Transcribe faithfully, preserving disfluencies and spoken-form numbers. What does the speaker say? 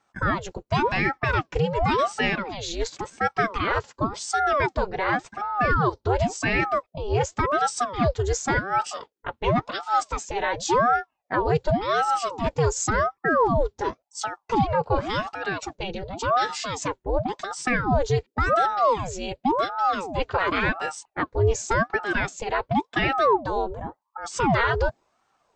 Código Penal para crime realizar um registro fotográfico ou cinematográfico não autorizado em estabelecimento de saúde. A pena prevista será de um a oito meses de detenção ou multa, se o crime ocorrer durante o período de emergência pública em saúde, pandemias e epidemias declaradas. A punição poderá ser aplicada em dobro. O Senado